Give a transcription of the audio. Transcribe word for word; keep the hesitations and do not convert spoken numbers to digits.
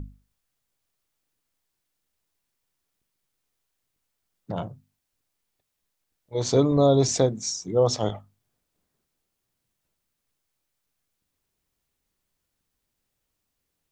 نعم. وصلنا للسادس، إجابة صحيحة.